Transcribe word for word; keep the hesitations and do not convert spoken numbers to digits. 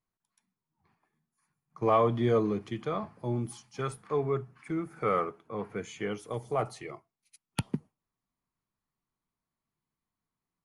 Claudio Lotito owns just over two-thirds of the shares of Lazio.